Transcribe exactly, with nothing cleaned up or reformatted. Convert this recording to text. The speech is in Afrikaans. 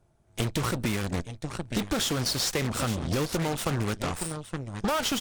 En toe gebeur dit. Die persoon se stem gaan heeltemal van noot af. Maar soos